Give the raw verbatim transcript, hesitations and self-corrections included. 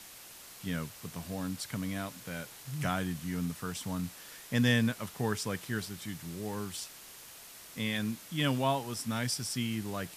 you know, with the horns coming out that mm-hmm. guided you in the first one. And then, of course, like, here's the two dwarves. And, you know, while it was nice to see, like,